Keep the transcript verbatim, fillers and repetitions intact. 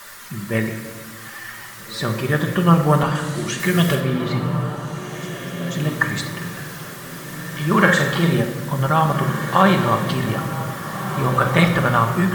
Veli. Se on kirjoitettu noin vuonna kuusikymmentäviisi sille kristitylle. Juudaksen kirje on Raamatun ainoa kirja, jonka tehtävänä on